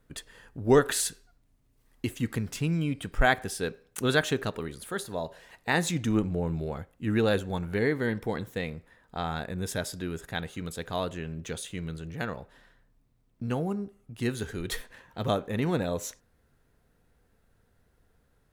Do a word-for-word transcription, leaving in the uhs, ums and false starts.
works if you continue to practice it. There's actually a couple of reasons. First of all, as you do it more and more, you realize one very, very important thing, uh, and this has to do with kind of human psychology and just humans in general. No one gives a hoot about anyone else